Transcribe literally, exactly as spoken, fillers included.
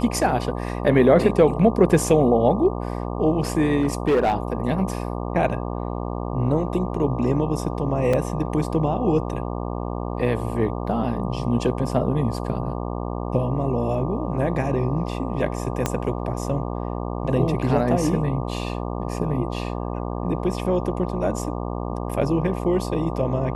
que, que você acha? É melhor você ter alguma proteção logo ou você esperar, tá ligado? Cara, não tem problema você tomar essa e depois tomar a outra. É verdade, não tinha pensado nisso, cara. Toma logo, né? Garante, já que você tem essa preocupação, garante que já tá excelente, aí. Excelente. Depois, se tiver outra oportunidade, você faz o reforço aí, toma